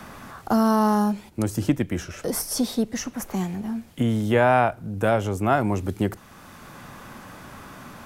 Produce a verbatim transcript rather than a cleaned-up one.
А... Но стихи ты пишешь? Стихи пишу постоянно, да. И я даже знаю, может быть, некоторые...